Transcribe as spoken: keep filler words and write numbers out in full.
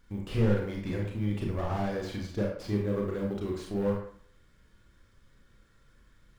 and care to meet the uncommunicative eyes whose depths he had never been able to explore.